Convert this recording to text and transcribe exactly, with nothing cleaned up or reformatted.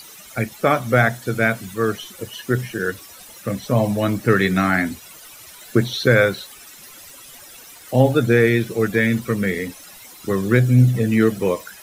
I thought back to that verse of scripture from Psalm one thirty-nine, which says, all the days ordained for me were written in your book